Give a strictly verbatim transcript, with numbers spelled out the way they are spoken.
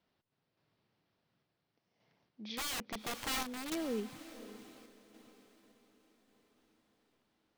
джой ты такой милый